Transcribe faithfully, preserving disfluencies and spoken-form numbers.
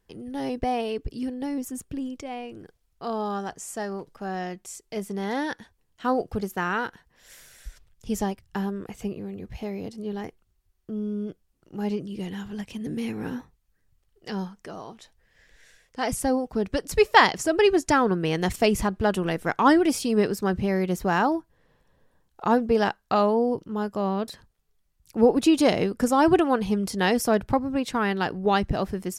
No, babe, your nose is bleeding. Oh, that's so awkward, isn't it? How awkward is that? He's like, um, I think you're on your period. And you're like, mm, why didn't you go and have a look in the mirror? Oh, God. That is so awkward. But to be fair, if somebody was down on me and their face had blood all over it, I would assume it was my period as well. I would be like, oh, my God. What would you do? Because I wouldn't want him to know, so I'd probably try and like wipe it off of his